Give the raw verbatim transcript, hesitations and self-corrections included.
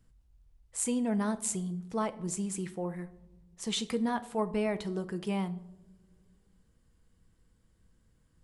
Seen or not seen, flight was easy for her, so she could not forbear to look again.